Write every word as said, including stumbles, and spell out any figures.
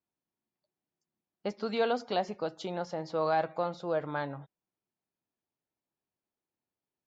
Estudió los clásicos chinos en su hogar con su hermano.